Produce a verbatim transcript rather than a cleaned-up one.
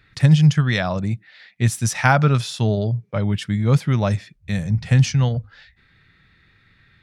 Attention to reality. It's this habit of soul by which we go through life, intentional